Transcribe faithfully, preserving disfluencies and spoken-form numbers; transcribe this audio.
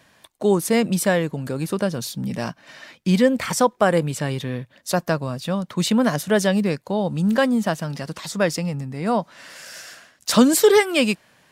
곳에 미사일 공격이 쏟아졌습니다. 칠십오 발의 미사일을 쐈다고 하죠. 도심은 아수라장이 됐고 민간인 사상자도 다수 발생했는데요. 전술핵 얘기